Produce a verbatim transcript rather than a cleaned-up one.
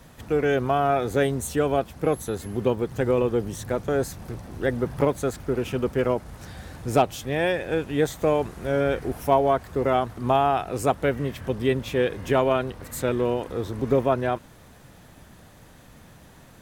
który ma zainicjować proces budowy tego lodowiska. To jest jakby proces, który się dopiero zacznie. Jest to uchwała, która ma zapewnić podjęcie działań w celu zbudowania